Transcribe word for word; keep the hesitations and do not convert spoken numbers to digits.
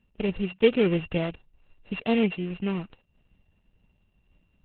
But if his vigor was dead, his energy was not.